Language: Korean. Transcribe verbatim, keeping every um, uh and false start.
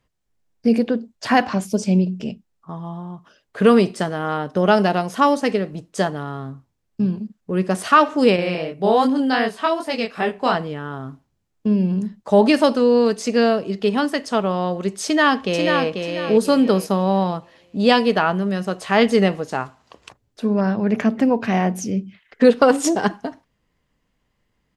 되게 또 잘 봤어, 재밌게. 아, 그러면 있잖아. 너랑 나랑 사후세계를 믿잖아. 응, 우리가 사후에, 먼 훗날 사후세계 갈 거 아니야. 응, 거기서도 지금 이렇게 현세처럼 우리 친하게 오손도손 이야기 나누면서 잘 지내보자. 좋아. 우리 같은 곳 가야지. 그러자.